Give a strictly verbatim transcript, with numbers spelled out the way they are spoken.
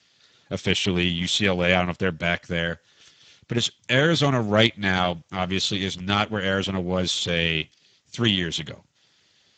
officially. U C L A, I don't know if they're back there. But it's Arizona right now, obviously, is not where Arizona was, say, three years ago.